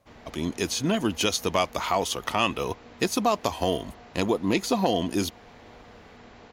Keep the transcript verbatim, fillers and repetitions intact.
It's never just about the house or condo. It's about the home. And what makes a home is